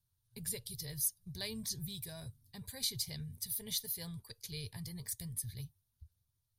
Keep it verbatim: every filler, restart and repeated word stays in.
Executives blamed Viggo and pressured him to finish the film quickly and inexpensively.